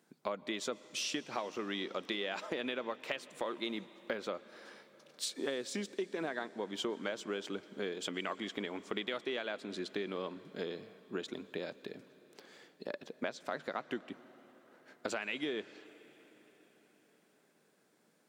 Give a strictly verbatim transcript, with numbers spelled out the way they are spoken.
Og det er så shithousery, og det er netop at kaste folk ind i... Altså, sidst, ikke den her gang, hvor vi så Mads wrestle, øh, som vi nok lige skal nævne, fordi det er også det, jeg har lært siden sidst, det er noget om øh, wrestling, det er, at, øh, ja, at Mads faktisk er ret dygtig. Altså, han er ikke...